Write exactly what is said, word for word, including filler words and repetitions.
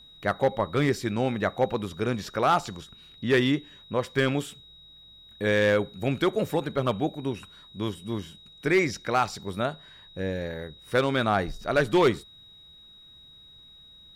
que a Copa ganha esse nome de a Copa dos Grandes Clássicos, e aí nós temos, é, vamos ter o confronto em Pernambuco dos, dos, dos três clássicos, né, é, fenomenais, aliás, dois.